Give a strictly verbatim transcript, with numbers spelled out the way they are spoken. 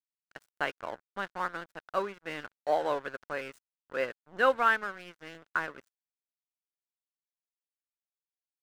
a cycle. My hormones have always been all over the place with no rhyme or reason. I was